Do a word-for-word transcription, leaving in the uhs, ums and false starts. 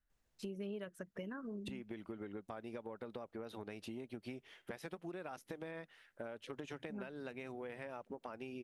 चीजें ही रख सकते हैं ना हम। जी बिल्कुल बिल्कुल, पानी का बोतल तो आपके पास होना ही चाहिए, क्योंकि वैसे तो पूरे रास्ते में छोटे छोटे हाँ। नल लगे हुए हैं, आपको पानी